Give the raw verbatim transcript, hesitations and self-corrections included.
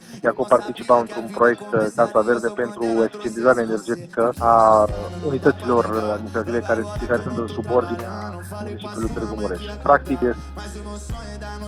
IACO participa într-un proiect Casa Verde pentru eficientizarea energetică a unităților administrative care, care sunt în subordinea municipiului Târgu Mureș. Practic,